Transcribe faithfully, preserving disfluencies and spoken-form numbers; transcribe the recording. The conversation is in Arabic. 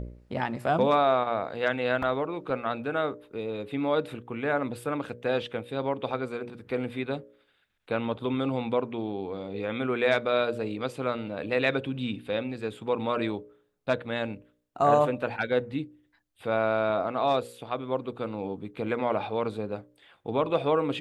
يعني فاهم. هو يعني انا برضو كان عندنا في في مواد في الكليه، انا بس انا ما خدتهاش، كان فيها برضو حاجه زي اللي انت بتتكلم فيه ده. كان مطلوب منهم برضو آه، يعملوا لعبه زي مثلا اللي هي لعبه اتنين دي، فاهمني؟ زي سوبر ماريو، باك مان، عارف اه. انت الحاجات دي. فانا اه صحابي برضو كانوا بيتكلموا على حوار زي ده. وبرضو حوار